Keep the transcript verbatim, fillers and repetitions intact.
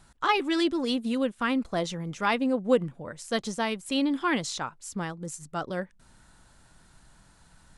I really believe you would find pleasure in driving a wooden horse such as I have seen in harness shops, smiled Missus Butler.